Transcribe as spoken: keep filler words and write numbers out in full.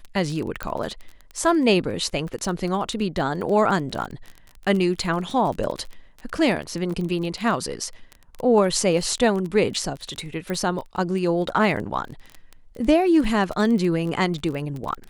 as you would call it, some neighbors think that something ought to be done or undone. A new town hall built, a clearance of inconvenient houses, or, say, a stone bridge substituted for some ugly old iron one. There you have undoing and doing in one.